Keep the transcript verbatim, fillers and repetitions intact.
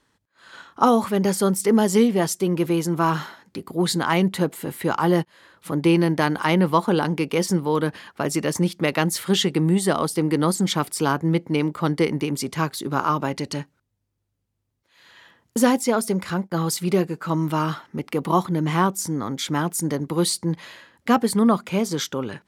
Auch wenn das sonst immer Silvias Ding gewesen war, die großen Eintöpfe für alle, von denen dann eine Woche lang gegessen wurde, weil sie das nicht mehr ganz frische Gemüse aus dem Genossenschaftsladen mitnehmen konnte, in dem sie tagsüber arbeitete. Seit sie aus dem Krankenhaus wiedergekommen war, mit gebrochenem Herzen und schmerzenden Brüsten, gab es nur noch Käsestulle.